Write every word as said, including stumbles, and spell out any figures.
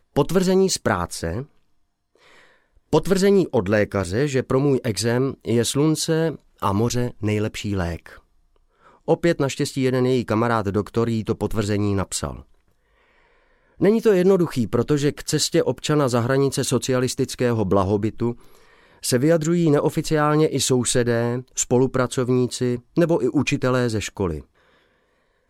potvrzení z práce, potvrzení od lékaře, že pro můj ekzém je slunce a moře nejlepší lék. Opět naštěstí jeden její kamarád doktor jí to potvrzení napsal. Není to jednoduchý, protože k cestě občana za hranice socialistického blahobytu se vyjadřují neoficiálně i sousedé, spolupracovníci nebo i učitelé ze školy.